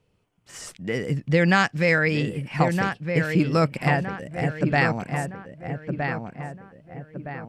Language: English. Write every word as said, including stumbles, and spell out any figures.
they're not very healthy. They're not very if you look at, at the balance. At, at the balance. At, at the balance.